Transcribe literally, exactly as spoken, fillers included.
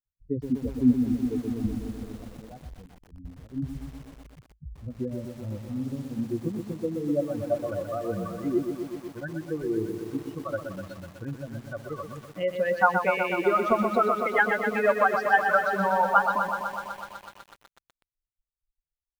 Tidak Eso es, aunque yo somos los que ya han decidido cuál será el próximo paso.